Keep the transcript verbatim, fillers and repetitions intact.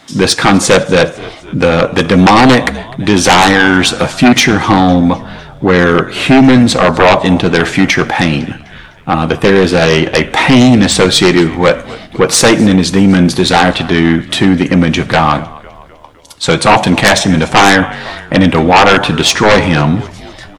this concept that the, the demonic desires a future home where humans are brought into their future pain. Uh, that there is a, a pain associated with what, what Satan and his demons desire to do to the image of God. So it's often cast him into fire and into water to destroy him.